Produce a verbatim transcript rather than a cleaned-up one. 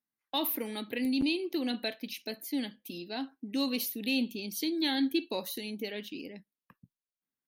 Offre un apprendimento e una partecipazione attiva, dove studenti e insegnanti possono interagire.